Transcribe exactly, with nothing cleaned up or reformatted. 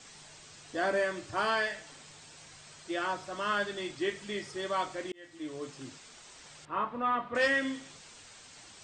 ત્યારે એમ થાય કે આ સમાજની જેટલી સેવા કરી એટલી ઓછી. આપનો આ પ્રેમ